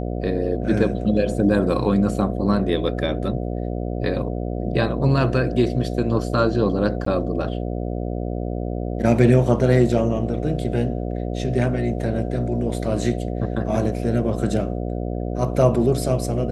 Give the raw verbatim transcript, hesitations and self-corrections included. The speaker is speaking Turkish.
Ee, bir de Evet. bunu verseler de oynasam falan diye bakardım. Ee, Yani onlar da geçmişte nostalji olarak kaldılar. Ya beni o kadar heyecanlandırdın ki ben şimdi hemen internetten bu nostaljik aletlere bakacağım. Hatta bulursam sana